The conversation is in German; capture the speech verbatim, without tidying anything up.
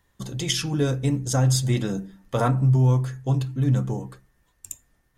Die Schule in Salzwedel, Brandenburg und Lüneburg.